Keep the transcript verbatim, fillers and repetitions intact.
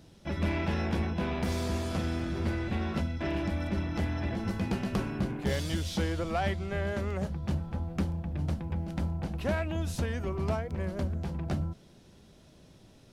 Can you see the lightning? Can you see the lightning?